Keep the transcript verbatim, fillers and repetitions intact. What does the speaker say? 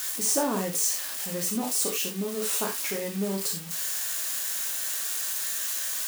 Besides, there is not such another factory in Milton.